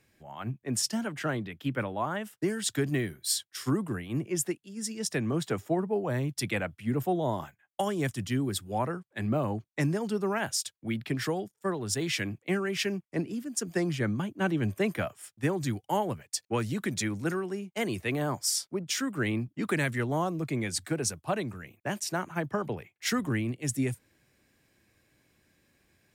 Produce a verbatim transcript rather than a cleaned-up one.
on, instead of trying to keep it alive, there's good news. TruGreen is the easiest and most affordable way to get a beautiful lawn. All you have to do is water and mow, and they'll do the rest. Weed control, fertilization, aeration, and even some things you might not even think of. They'll do all of it, while you can do literally anything else. With TruGreen, you can have your lawn looking as good as a putting green. That's not hyperbole. TruGreen is the